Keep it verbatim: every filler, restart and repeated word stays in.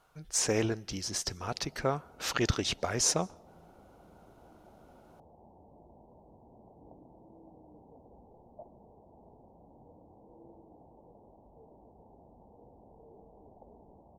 zählen die Systematiker Friedrich Beißer,